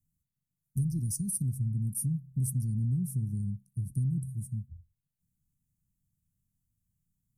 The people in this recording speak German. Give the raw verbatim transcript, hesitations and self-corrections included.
Wenn Sie das Haustelefon benutzen, müssen Sie eine null vorwählen, auch bei Notrufen.